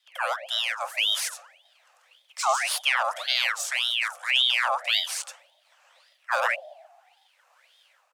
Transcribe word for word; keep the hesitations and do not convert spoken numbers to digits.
Beast.